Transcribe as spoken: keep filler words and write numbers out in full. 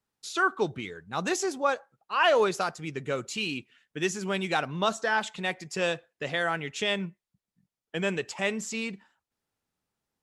circle beard. Now, this is what I always thought to be the goatee, but this is when you got a mustache connected to the hair on your chin. And then the ten seed,